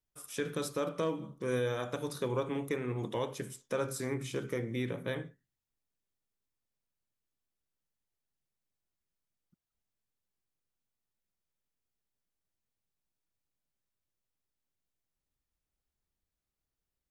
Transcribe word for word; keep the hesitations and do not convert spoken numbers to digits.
في شركة ستارت اب آه، هتاخد خبرات ممكن ما تقعدش في ثلاث سنين في شركة كبيرة، فاهم؟